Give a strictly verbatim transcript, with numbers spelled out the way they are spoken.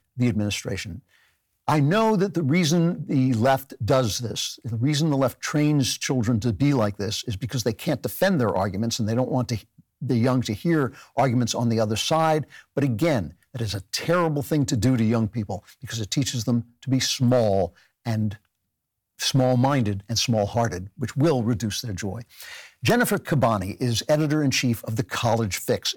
the administration. I know that the reason the left does this, the reason the left trains children to be like this is because they can't defend their arguments and they don't want to, the young to hear arguments on the other side. But again, that is a terrible thing to do to young people because it teaches them to be small and small-minded and small-hearted, which will reduce their joy. Jennifer Kabani is editor-in-chief of The College Fix.